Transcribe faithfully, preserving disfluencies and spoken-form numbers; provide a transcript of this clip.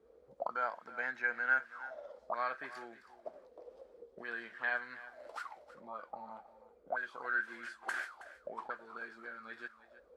about the Banjo Minnow. A lot of people really have them, but um, I just ordered these a couple of days ago, and they just